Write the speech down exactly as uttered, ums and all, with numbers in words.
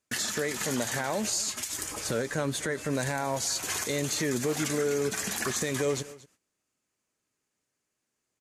straight from the house. So it comes straight from the house into the Boogie Blue, which then goes